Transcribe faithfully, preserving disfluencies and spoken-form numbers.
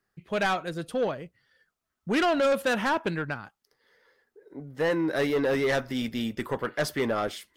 put out as a toy. We don't know if that happened or not. Then uh, you know you have the, the, the corporate espionage